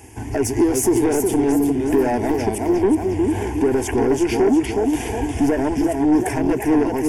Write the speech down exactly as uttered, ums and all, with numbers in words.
Als erstes wäre zu nennen der Raumschutzbogen, der das Gehäuse schont. Dieser Raumschutzbogen kann natürlich auch